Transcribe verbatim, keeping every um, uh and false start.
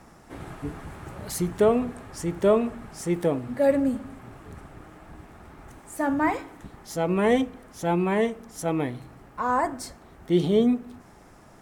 सितोंग सितोंग सितोंग। गर्मी। समय समय समय समय। आज तिहिंग